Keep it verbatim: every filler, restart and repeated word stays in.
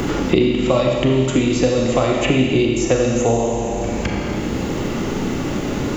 eight five two three seven five three eight seven four.